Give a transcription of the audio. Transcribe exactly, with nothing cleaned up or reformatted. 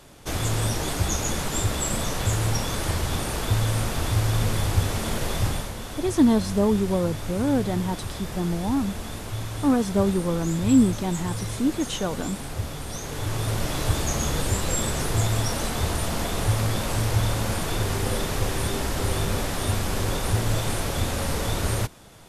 It isn't as though you were a bird and had to keep them warm, or as though you were a mink and had to feed your children.